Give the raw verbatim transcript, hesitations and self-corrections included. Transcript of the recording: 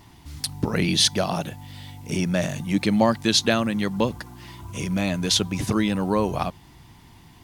Praise God. Amen. You can mark this down in your book. Amen. This will be three in a row.